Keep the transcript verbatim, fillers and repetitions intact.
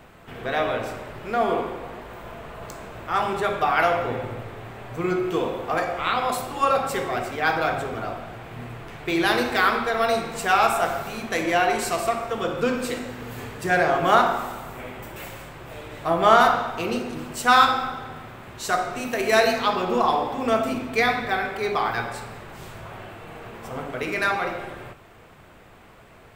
बराबर है। नवरो आ मुजब बाळको वृद्धो हवे आ वस्तु अलग छे पाછી याद राखજો बराबर पेलानी काम करवानी इच्छा शक्ति तैयारी सशक्त बधुं ज छे ज्यारे आमा आमा एनी इच्छा शक्ति तैयारी आ बधुं आवतुं नथी केम कारण के बाळक छे समझ पड़ी के ना पड़ी।